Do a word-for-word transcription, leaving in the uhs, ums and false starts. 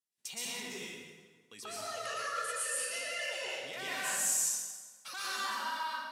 Tended. Please.